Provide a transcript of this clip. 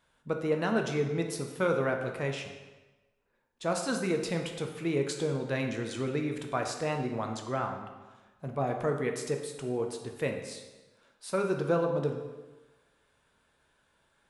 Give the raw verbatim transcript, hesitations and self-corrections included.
But the analogy admits of further application. Just as the attempt to flee external danger is relieved by standing one's ground and by appropriate steps towards defense, so the development of